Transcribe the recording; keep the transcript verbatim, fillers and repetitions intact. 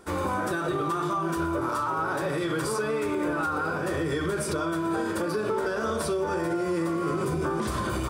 Down deep in my heart, I would say, I would start as it melts away.